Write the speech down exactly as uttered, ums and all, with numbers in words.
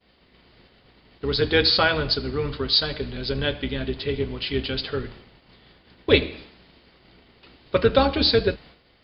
There was a dead silence in the room for a second as Annette began to take in what she had just heard. Wait, but the doctor said that